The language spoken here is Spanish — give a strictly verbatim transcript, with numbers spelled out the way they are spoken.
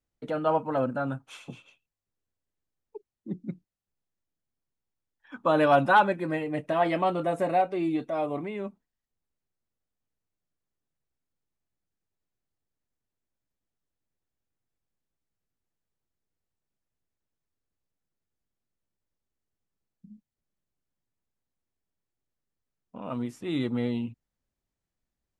echando agua por la ventana para levantarme, que me, me estaba llamando desde hace rato y yo estaba dormido. No, a mí sí, me,